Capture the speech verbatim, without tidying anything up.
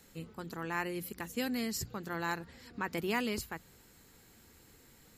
controlar edificaciones, controlar materiales.